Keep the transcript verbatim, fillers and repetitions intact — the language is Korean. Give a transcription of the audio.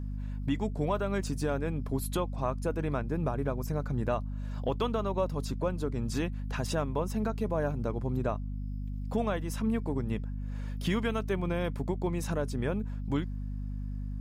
미국 공화당을 지지하는 보수적 과학자들이 만든 말이라고 생각합니다. 어떤 단어가 더 직관적인지 다시 한번 생각해봐야 한다고 봅니다. 콩 아이디 삼육구구 님, 기후변화 때문에 북극곰이 사라지면 물